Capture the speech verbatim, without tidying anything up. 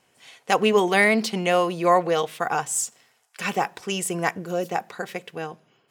that we will learn to know your will for us. God, that pleasing, that good, that perfect will.